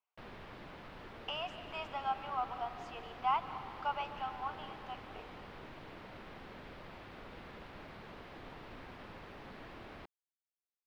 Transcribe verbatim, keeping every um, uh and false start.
És des de la meva valencianitat que veig el món i l'interpreto.